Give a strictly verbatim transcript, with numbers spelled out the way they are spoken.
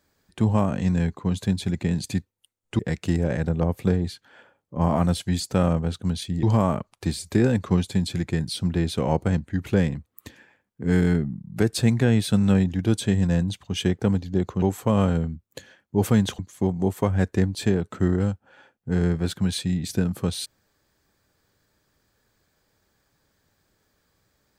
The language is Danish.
Du har en øh, kunstig intelligens, dit, du agerer Ada Lovelace, og Anders Wister, hvad skal man sige, du har decideret en kunstig intelligens, som læser op af en byplan. Øh, hvad tænker I så, når I lytter til hinandens projekter med de der kunstige? Hvorfor, øh, hvorfor, intro, hvorfor have dem til at køre, øh, hvad skal man sige, i stedet for